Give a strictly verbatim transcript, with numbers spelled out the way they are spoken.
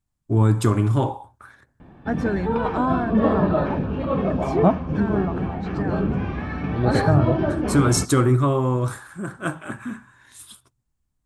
我九零后。啊，九零后啊，太老了。呃其实，啊，嗯，是这样子。有差的。是吗？是九零后。